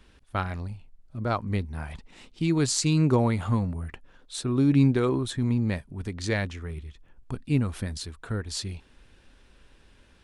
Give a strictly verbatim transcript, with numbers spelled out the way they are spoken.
Finally, about midnight, he was seen going homeward, saluting those whom he met with exaggerated but inoffensive courtesy.